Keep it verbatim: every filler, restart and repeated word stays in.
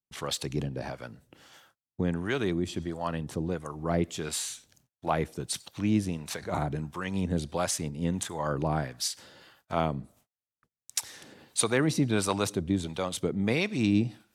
for us to get into heaven, when really we should be wanting to live a righteous life that's pleasing to God and bringing his blessing into our lives. Um, so they received it as a list of do's and don'ts, but maybe